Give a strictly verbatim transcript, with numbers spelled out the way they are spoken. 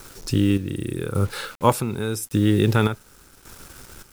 die, die äh, offen ist, die international